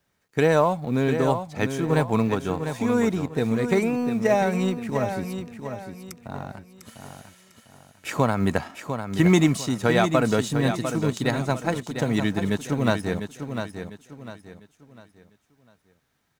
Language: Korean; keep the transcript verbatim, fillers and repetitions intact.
그래요. 오늘도 그래요. 잘 오늘도 출근해 보는 거죠. 출근해 수요일이기 보는 때문에 굉장히 피곤할 수 있습니다. 피곤할 수 있습니다. 아, 피곤합니다. 피곤합니다. 김미림 씨, 저희 김미림 아빠는 몇십 년째 출근길에 항상 팔십구 점 일을 들으며 출근하세요. 출근하세요. 출근하세요. 출근하세요. 출근하세요.